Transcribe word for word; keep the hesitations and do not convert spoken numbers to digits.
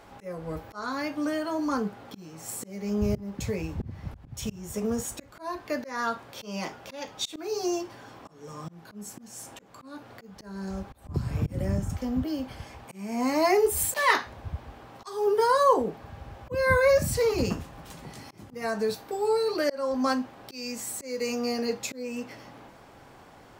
There were five little monkeys sitting in a tree, teasing Mister Crocodile, can't catch me. Along comes Mister Crocodile, quiet as can be, and snap! Oh no! Where is he? Now there's four little monkeys sitting in a tree,